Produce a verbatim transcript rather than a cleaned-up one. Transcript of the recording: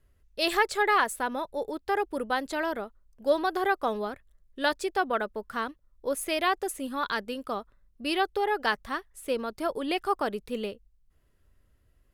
ଏହାଛଡ଼ା ଆସାମ ଓ ଉତ୍ତର ପୂର୍ବାଞ୍ଚଳର ଗୋମଧର କୱଁର, ଲଚିତ ବଡ଼ପୋଖାମ ଓ ସେରାତ ସିଂହ ଆଦିଙ୍କ ବୀରତ୍ୱର ଗାଥା ସେ ମଧ୍ୟ ଉଲ୍ଲେଖ କରିଥିଲେ ।